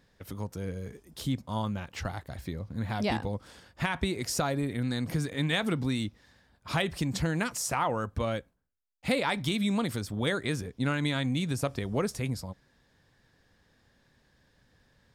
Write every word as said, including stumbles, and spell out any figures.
difficult to keep on that track, I feel, and have yeah. people happy, excited, and then because inevitably hype can turn not sour, but hey, I gave you money for this. Where is it? You know what I mean? I need this update. What is taking so long?